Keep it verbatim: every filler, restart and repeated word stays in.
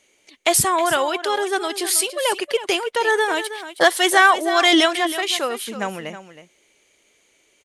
Essa hora, oito horas da noite. Eu, sim, mulher, o que que tem oito horas da noite? Ela fez, ah, o orelhão já fechou. Eu fiz, não, mulher.